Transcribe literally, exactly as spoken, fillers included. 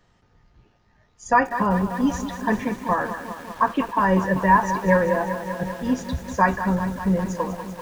Sai Kung East Country Park occupies a vast area of East Sai Kung Peninsula.